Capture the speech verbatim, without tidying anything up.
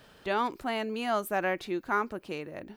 Don't plan meals that are too complicated.